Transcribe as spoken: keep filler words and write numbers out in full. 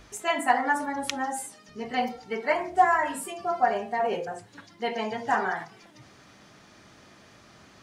Salen más o menos unas de treinta y cinco a cuarenta arepas, depende del tamaño.